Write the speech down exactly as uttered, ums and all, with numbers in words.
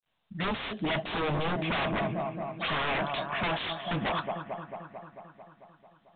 This led to a new problem: Howard crossed the rock.